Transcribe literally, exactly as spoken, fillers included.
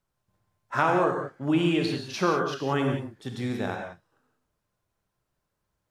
How are we as a church going to do that?